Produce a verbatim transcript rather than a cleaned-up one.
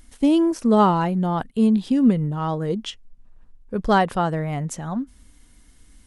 "Things lie not in human knowledge," replied Father Anselm,